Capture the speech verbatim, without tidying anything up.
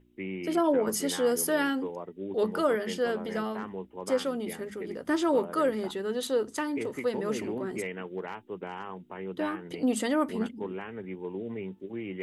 就像我其实虽然我个人是比较接受女权主义的，但是我个人也觉得就是家庭主妇也没有什么关系。对啊，女权就是平等。